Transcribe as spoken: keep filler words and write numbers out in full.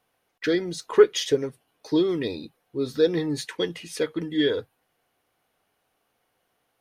James Crichton of Cluny was then in his twenty-second year.